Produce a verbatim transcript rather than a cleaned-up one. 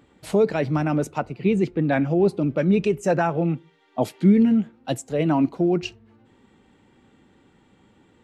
Erfolgreich, mein Name ist Patrick Riese, ich bin dein Host und bei mir geht es ja darum, auf Bühnen als Trainer und Coach